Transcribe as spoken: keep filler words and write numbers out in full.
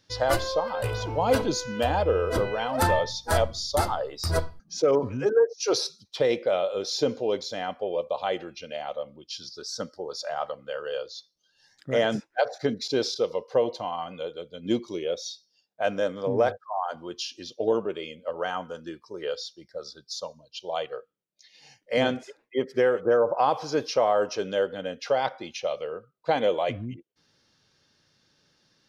have size. Why does matter around us have size? So mm-hmm. let's just take a, a simple example of the hydrogen atom, which is the simplest atom there is. Right. And that consists of a proton, the, the, the nucleus, and then an mm-hmm. electron, which is orbiting around the nucleus because it's so much lighter. And right. if they're, they're of opposite charge and they're going to attract each other, kind of like mm-hmm.